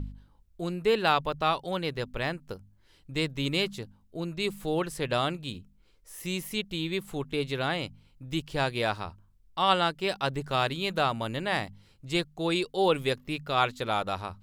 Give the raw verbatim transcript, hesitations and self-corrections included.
उं'दे लापता होने दे परैंत्त दे दिनें च उं'दी फ़ोर्ड सेडान गी सीसीटीवी फुटेज राहें दिक्खेआ गेआ हा, हालां-के अधिकारियें दा मन्नना ऐ जे कोई होर व्यक्ति कार चला दा हा।